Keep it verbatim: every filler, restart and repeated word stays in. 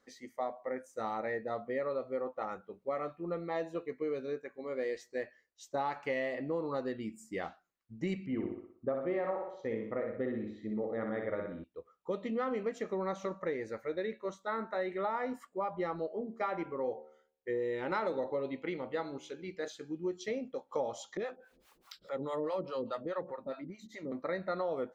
si fa apprezzare davvero davvero tanto. quarantuno e mezzo, che poi vedrete come veste, sta che è non una delizia, di più, davvero sempre bellissimo e a me gradito. Continuiamo invece con una sorpresa, Federico Stanta Eagle Life. Qua abbiamo un calibro eh, analogo a quello di prima, abbiamo un Sellita S V duecento C O S C per un orologio davvero portabilissimo, un trentanove